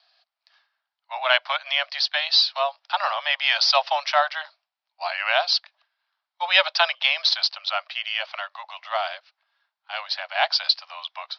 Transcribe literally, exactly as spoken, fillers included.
What would I put in the empty space? Well, I don't know, maybe a cell phone charger? Why, you ask? Well, we have a ton of game systems on P D F in our Google Drive. I always have access to those books